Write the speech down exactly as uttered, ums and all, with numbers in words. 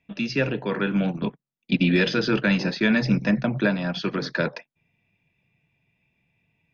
noticia recorre el mundo, y diversas organizaciones intentan planear su rescate.